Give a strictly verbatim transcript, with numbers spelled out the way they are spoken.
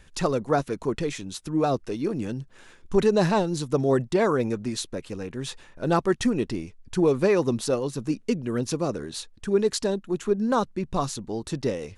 telegraphic quotations throughout the Union, put in the hands of the more daring of these speculators an opportunity to avail themselves of the ignorance of others to an extent which would not be possible today.